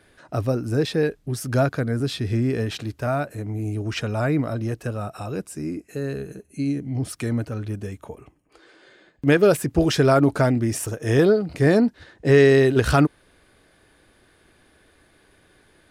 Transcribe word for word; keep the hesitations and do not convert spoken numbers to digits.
אבל זה שהושגה כאן איזושהי שליטה מירושלים על יתר הארץ, היא, היא מוסכמת על ידי כל. מעבר לסיפור שלנו כאן בישראל, כן, לכאן